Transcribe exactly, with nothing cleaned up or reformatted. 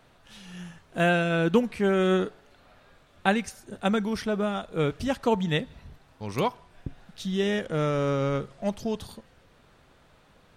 Euh, donc, euh, Alex, à ma gauche là-bas, euh, Pierre Corbinet. Bonjour. Qui est, euh, entre autres,